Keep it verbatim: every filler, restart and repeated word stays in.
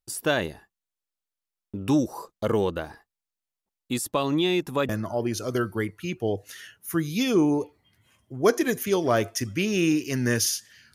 Стая. Дух рода. Исполняет водитель. And all these other great people. For you, what did it feel like to be in this